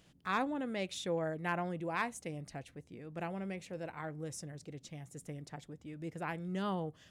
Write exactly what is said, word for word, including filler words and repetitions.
I want to make sure not only do I stay in touch with you, but I want to make sure that our listeners get a chance to stay in touch with you, because I know